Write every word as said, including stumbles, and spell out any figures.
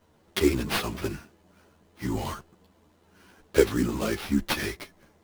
gaining something you aren't. Every life you take